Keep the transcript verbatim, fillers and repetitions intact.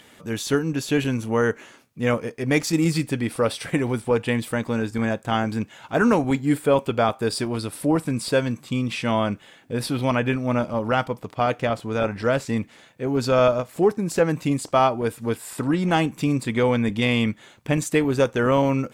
There's certain decisions where, you know, it, it makes it easy to be frustrated with what James Franklin is doing at times. And I don't know what you felt about this. It was a fourth and seventeen, Sean. This was one I didn't want to uh, wrap up the podcast without addressing. It was a fourth and seventeen spot with, with three nineteen to go in the game. Penn State was at their own